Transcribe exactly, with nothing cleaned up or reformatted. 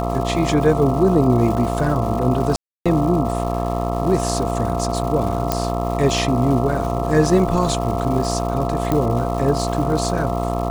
that she should ever willingly be found under the same roof with Sir Francis was, as she knew well, as impossible to Miss Altifiorla as to herself.